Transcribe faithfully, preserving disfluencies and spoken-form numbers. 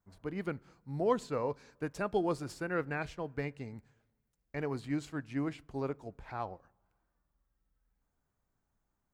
But even more so, the temple was the center of national banking, and it was used for Jewish political power.